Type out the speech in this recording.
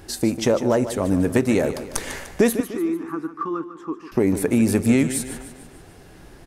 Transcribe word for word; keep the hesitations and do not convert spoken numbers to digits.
feature later on in the video. This machine has a colour touchscreen for ease of use.